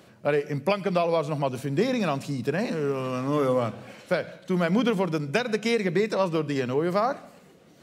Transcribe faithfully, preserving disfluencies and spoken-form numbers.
Allee, in Plankendal waren ze nog maar de funderingen aan het gieten. Hè. Enfin, toen mijn moeder voor de derde keer gebeten was door die ooievaar,